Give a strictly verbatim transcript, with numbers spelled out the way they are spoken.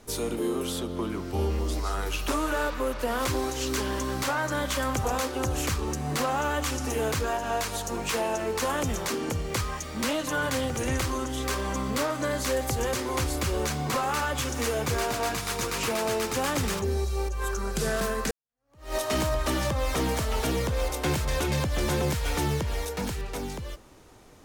Сорвешься по-любому, знаешь. Дура, потому что по ночам подушку плачет и опять скучает о нем. Не звони, ты пусто, но на сердце пусто. Плачет и опять скучает о нем. Скучает.